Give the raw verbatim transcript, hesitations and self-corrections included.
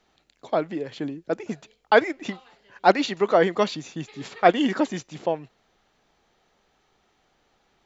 quite a bit actually. I think he I think he I think she broke up with him cause she's he's def~ I think cause he's deformed